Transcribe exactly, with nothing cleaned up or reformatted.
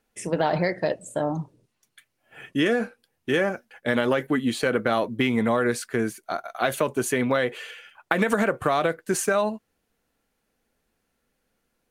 without haircuts. So yeah, yeah. And I like what you said about being an artist, because I, I felt the same way. I never had a product to sell.